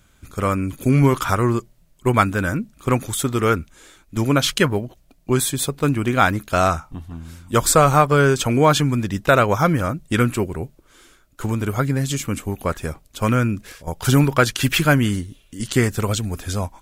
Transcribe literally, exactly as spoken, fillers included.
그런 곡물 가루로 만드는 그런 국수들은 누구나 쉽게 먹을 수 있었던 요리가 아닐까. 음흠. 역사학을 전공하신 분들이 있다라고 하면 이런 쪽으로 그분들이 확인해 주시면 좋을 것 같아요. 저는 어, 그 정도까지 깊이감이 있게 들어가지 못해서